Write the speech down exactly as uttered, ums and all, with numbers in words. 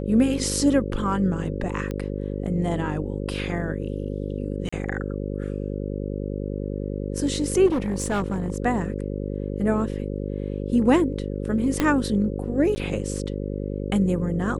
You may sit upon my back, and then I will carry you there." So she seated herself on his back, and off he went from his house in great haste, and they were not